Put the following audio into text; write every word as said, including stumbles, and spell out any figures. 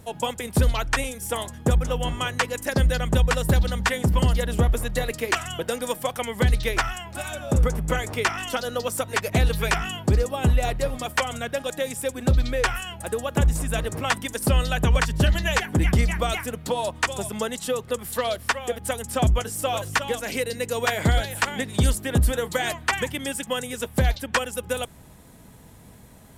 Bump into my theme song. Double O on my nigga, tell them that I'm double O seven, I'm James Bond. Yeah, this rappers are delicate, but don't give a fuck, I'm a renegade. Break the barricade, tryna know what's up, nigga, elevate. But they want lay, I did with my farm, now then go tell you, say we no be made. I do what I disease, I did plant, give it sunlight, I watch it germinate. But they give back to the ball, cause the money choke, no be fraud. They be talking top by the soft, guess I hit a nigga where it hurts. Nigga, you still a Twitter rat. Making music money is a fact, two buttons of dollar.